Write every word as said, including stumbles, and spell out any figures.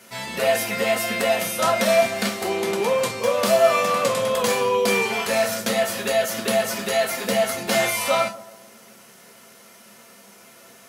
Desce que desce que desce, sobe. Oh, oh, oh, oh. Desce, desce, desce, desce, desce, desce, desce, sobe.